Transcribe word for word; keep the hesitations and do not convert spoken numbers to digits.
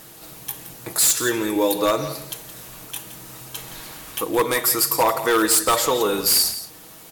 Extremely well done. But what makes this clock very special is